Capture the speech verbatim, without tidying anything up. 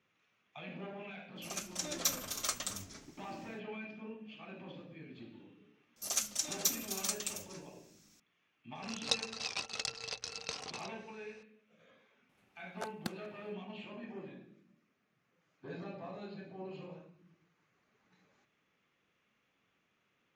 আমি বলবো না একটা সময় পাঁচটায় জমায়েত করুন, সাড়ে পাঁচটা দিয়ে মিছিল করুন, চক্কর পাবো। মানুষের ভালো করে একদম বোঝাতে হবে, মানুষ সবই বোঝে। রেজাল্ট ভালো হয়েছে পৌরসভায়,